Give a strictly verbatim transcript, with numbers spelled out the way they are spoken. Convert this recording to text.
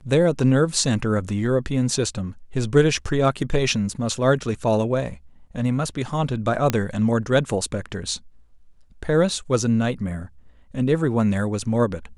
There at the nerve center of the European system, his British preoccupations must largely fall away, and he must be haunted by other and more dreadful spectres. Paris was a nightmare, and everyone there was morbid.